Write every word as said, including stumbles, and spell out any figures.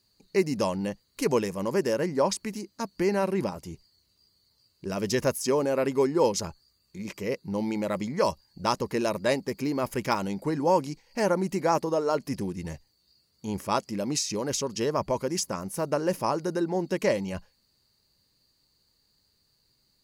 e di donne che volevano vedere gli ospiti appena arrivati. La vegetazione era rigogliosa, il che non mi meravigliò, dato che l'ardente clima africano in quei luoghi era mitigato dall'altitudine. Infatti la missione sorgeva a poca distanza dalle falde del monte Kenya.